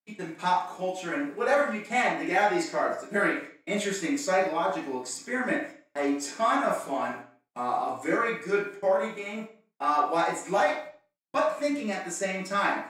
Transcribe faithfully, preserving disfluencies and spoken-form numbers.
in pop culture and whatever you can to get out of these cards. It's a very interesting psychological experiment, a ton of fun, uh, a very good party game. Uh, well, it's light, but thinking at the same time.